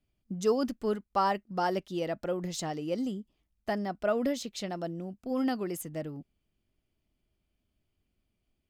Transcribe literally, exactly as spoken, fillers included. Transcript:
Jodhpur park ಬಾಲಕಿಯರ ಪ್ರೌಢಶಾಲೆಯಲ್ಲಿ ತನ್ನ ಪ್ರೌಢಶಿಕ್ಷಣವನ್ನು ಪೂರ್ಣಗೊಳಿಸಿದರು.